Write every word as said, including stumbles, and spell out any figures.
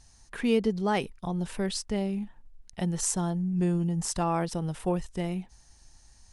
created light on the first day, and the sun, moon, and stars on the fourth day.